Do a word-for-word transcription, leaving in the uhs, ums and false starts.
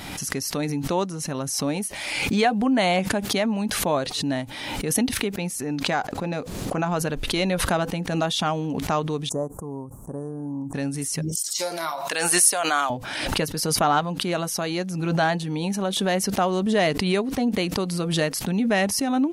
essas questões em todas as relações. E a boneca, que é muito forte, né? Eu sempre fiquei pensando que a, quando, eu, quando a Rosa era pequena, eu ficava tentando achar um, o tal do objeto tran, transicional. Transicional. Porque as pessoas falavam que ela só ia desgrudar de mim se ela tivesse o tal do objeto. E eu tentei todos os objetos do universo e ela não